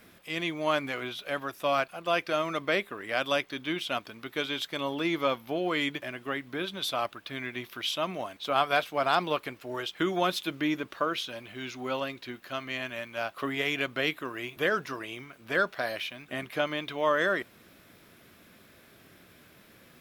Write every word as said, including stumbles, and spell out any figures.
anyone that was ever thought, I'd like to own a bakery, I'd like to do something, because it's going to leave a void and a great business opportunity for someone. So I, that's what I'm looking for, is who wants to be the person who's willing to come in and uh, create a bakery, their dream, their passion, and come into our area.